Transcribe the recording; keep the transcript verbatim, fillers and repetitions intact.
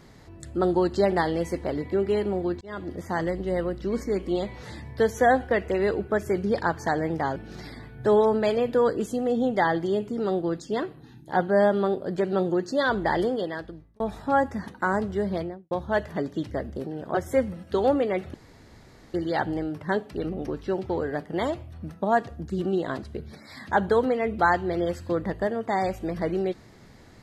मंगोचियाँ डालने से पहले, क्योंकि मंगोचियाँ सालन जो है वो चूस लेती हैं, तो सर्व करते हुए ऊपर से भी आप सालन डाल। तो मैंने तो इसी में ही डाल दिए थी मंगोचियाँ। अब मंग, जब मंगोचियाँ आप डालेंगे ना तो बहुत आंच जो है ना बहुत हल्की कर देनी है, और सिर्फ दो मिनट के लिए आपने ढक के मंगोचियों को रखना है, बहुत धीमी आंच पे। अब दो मिनट बाद मैंने इसको ढक्कन उठाया, इसमें हरी मिर्च